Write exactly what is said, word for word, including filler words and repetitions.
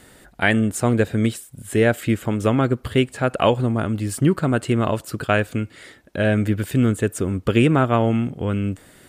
Ein Song, der für mich sehr viel vom Sommer geprägt hat, auch nochmal um dieses Newcomer-Thema aufzugreifen. Ähm, wir befinden uns jetzt so im Bremer Raum und